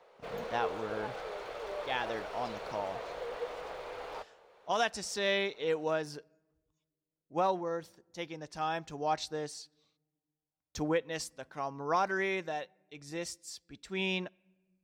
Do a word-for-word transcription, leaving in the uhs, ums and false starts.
that were gathered on the call. All that to say, it was well worth taking the time to watch this, to witness the camaraderie that exists between